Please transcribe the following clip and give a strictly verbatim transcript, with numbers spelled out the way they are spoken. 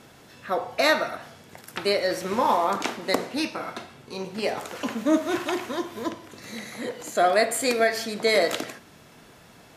However, there is more than paper in here. So let's see what she did.